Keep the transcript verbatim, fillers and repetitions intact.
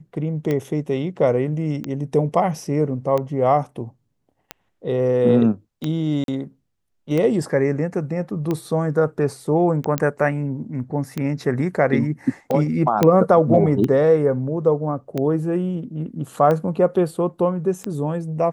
Crime Perfeito aí, cara, ele, ele tem um parceiro, um tal de Arthur. É, Hum, e, e é isso, cara. Ele entra dentro dos sonhos da pessoa enquanto ela tá in- inconsciente ali, cara, e, e pode e, e matar, planta alguma morrer. ideia, muda alguma coisa e, e, e faz com que a pessoa tome decisões da